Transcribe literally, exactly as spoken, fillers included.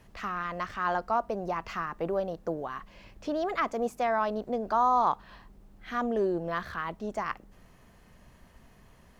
ทานนะคะแล้วก็เป็นยาทาไปด้วยในตัวทีนี้มันอาจจะมีสเตียรอยด์นิดนึงก็ห้ามลืมนะคะที่จะ